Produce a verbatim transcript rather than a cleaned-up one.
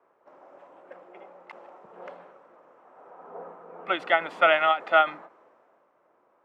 Blues game this Saturday night. Um,